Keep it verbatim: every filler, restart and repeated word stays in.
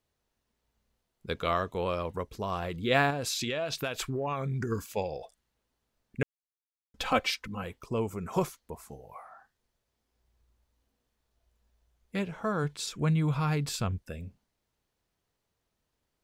The gargoyle replied, "Yes, yes, that's wonderful. No one touched my cloven hoof before." It hurts when you hide something.